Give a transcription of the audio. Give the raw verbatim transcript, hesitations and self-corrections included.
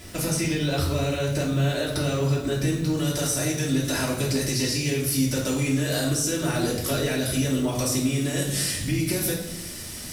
تفاصيل الأخبار: تم إقرار هدنة دون تصعيد للتحركات الاحتجاجية في تطاوين أمس مع الإبقاء على خيام المعتصمين بكافة